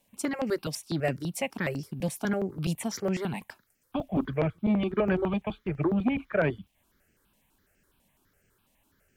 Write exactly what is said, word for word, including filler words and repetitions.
Vlastníci nemovitostí ve více krajích dostanou více složenek. Pokud vlastní někdo nemovitosti v různých krajích,